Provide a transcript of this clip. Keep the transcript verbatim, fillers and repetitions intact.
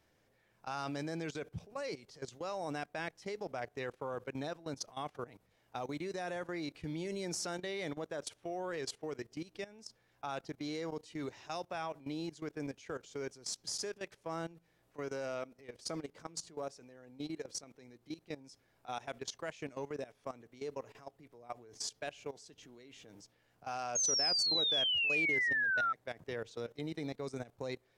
Um, and then there's a plate as well on that back table back there for our benevolence offering. Uh, we do that every Communion Sunday, and what that's for is for the deacons uh, to be able to help out needs within the church. So it's a specific fund for the, if somebody comes to us and they're in need of something, the deacons uh, have discretion over that fund to be able to help people out with special situations. Uh, so that's what that plate is in the back back there. So anything that goes in that plate